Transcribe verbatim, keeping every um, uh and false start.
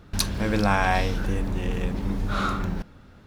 ไม่เป็นไรเย็น